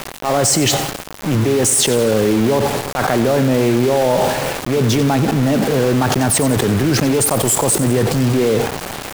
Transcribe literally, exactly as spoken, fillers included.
pavarësisht idejes që jo ta kalojme, jo jo gjim makinacione të ndryshme, jo status quo mediatike